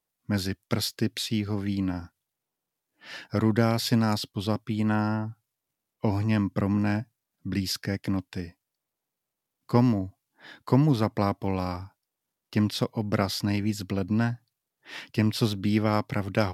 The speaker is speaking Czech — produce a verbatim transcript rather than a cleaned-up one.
mezi prsty psího vína. Rudá si nás pozapíná, ohněm pro mne blízké knoty. Komu, komu zaplápolá? Těm, co obraz nejvíc bledne? Těm, co zbývá pravda